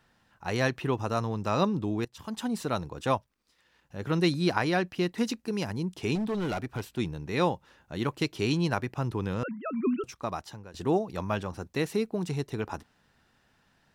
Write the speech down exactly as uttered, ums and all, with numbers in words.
아이알피로 받아놓은 다음 노후에 천천히 쓰라는 거죠. 그런데 이 아이알피의 퇴직금이 아닌 개인 돈을 납입할 수도 있는데요. 이렇게 개인이 납입한 돈은 연금저축과 마찬가지로 연말정산 때 세액공제 혜택을 받